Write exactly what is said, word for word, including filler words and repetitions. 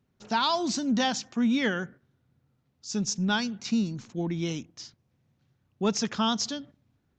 thousand deaths per year since nineteen forty-eight. What's the constant?